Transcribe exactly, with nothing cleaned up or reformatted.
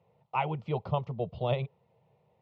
I would feel comfortable playing